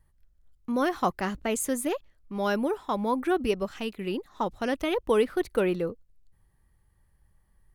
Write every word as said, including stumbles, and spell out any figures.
মই সকাহ পাইছোঁ যে মই মোৰ সমগ্ৰ ব্যৱসায়িক ঋণ সফলতাৰে পৰিশোধ কৰিলোঁ।